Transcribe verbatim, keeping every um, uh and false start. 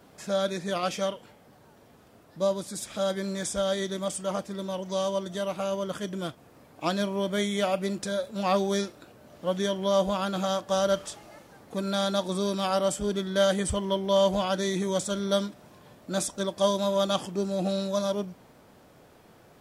الثالث عشر باب استصحاب النساء لمصلحة المرضى والجرحى والخدمة. عن الربيع بنت معوذ رضي الله عنها قالت: كنا نغزو مع رسول الله صلى الله عليه وسلم نسقي القوم ونخدمهم ونرد